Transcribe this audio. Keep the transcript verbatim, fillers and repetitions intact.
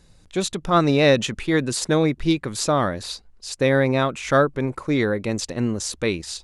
Just upon the edge appeared the snowy peak of Sarras, staring out sharp and clear against endless space.